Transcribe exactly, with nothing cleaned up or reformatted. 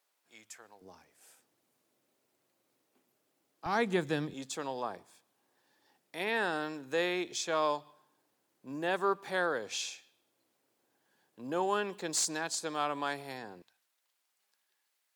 eternal life. I give them eternal life, and they shall never perish. No one can snatch them out of my hand.